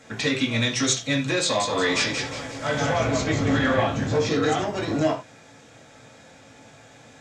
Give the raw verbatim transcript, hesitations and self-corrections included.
taking an interest in this operation. I just wanted to speak with Rio Rogers. Okay, there's nobody, no.